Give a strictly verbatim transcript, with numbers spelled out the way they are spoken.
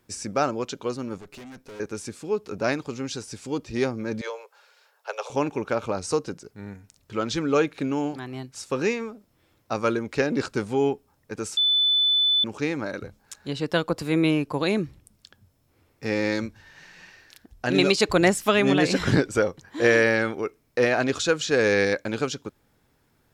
סיבה, למרות שכל הזמן מבקים את, את הספרות, עדיין חושבים שהספרות היא המדיום הנכון כל כך לעשות את זה. Mm. כאילו, אנשים לא יקנו מעניין. ספרים, אבל הם כן יכתבו את הספרים החינוכיים האלה. יש יותר כותבים מקוראים? ממי לא... שקונה ספרים אולי? שקונה, זהו. אני חושב ש... אני חושב ש...